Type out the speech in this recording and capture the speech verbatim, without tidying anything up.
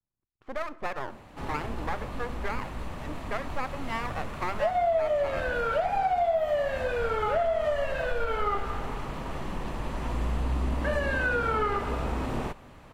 So don't settle. Find love at first drive and start shopping now at CarMax dot com.